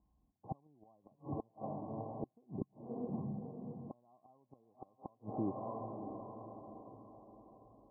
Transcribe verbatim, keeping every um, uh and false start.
Tell me why that shouldn't be. And I, I will tell you, I was talking to